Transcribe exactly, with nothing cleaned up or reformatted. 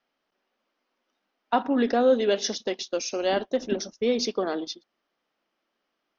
Ha publicado diversos textos sobre arte, filosofía y psicoanálisis.